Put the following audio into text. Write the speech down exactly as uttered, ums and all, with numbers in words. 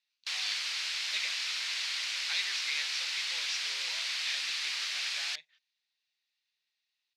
Um, again, I understand some people are still a pen to paper kind of guy.